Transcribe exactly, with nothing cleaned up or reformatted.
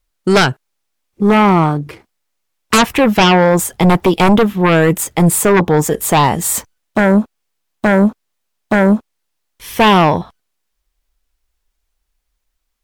L. Log. After vowels and at the end of words and syllables it says O, O, O. Fell.